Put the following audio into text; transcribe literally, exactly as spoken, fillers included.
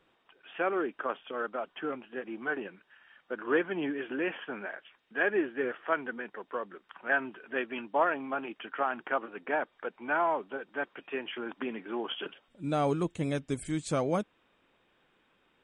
salary costs are about two hundred eighty million, but revenue is less than that. That is their fundamental problem. And they've been borrowing money to try and cover the gap, but now that, that potential has been exhausted. Now, looking at the future, what